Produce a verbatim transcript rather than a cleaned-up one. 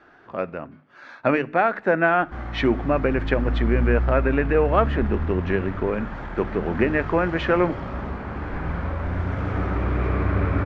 האדם. המרפאה הקטנה שהוקמה ב-אלף תשע מאות שבעים ואחת על ידי הוריו של דוקטור ג'רי כהן, דוקטור אוגניה כהן ושלום